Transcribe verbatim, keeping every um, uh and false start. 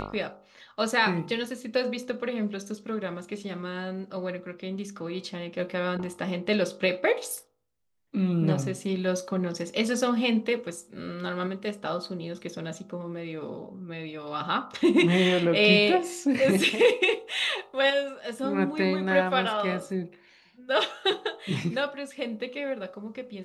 Cuidado. O sea, Sí. yo no sé si tú has visto, por ejemplo, estos programas que se llaman, o bueno, creo que en Discovery Channel creo que hablaban de esta gente, los preppers. Mm, No sé No. si los conoces. Esos son gente, pues, mm, normalmente de Estados Unidos, que son así como medio, medio, ajá. Medio Eh, loquitas. sí, pues son No muy, muy tienen nada más que preparados. hacer. No, no, pero es gente que de verdad como que piensa.